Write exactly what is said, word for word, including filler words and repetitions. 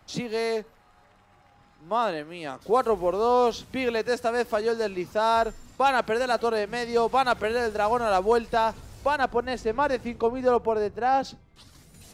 Sigue. Madre mía, cuatro por dos. Piglet esta vez falló el deslizar. Van a perder la torre de medio. Van a perder el dragón a la vuelta. Van a ponerse más de cinco mil por detrás.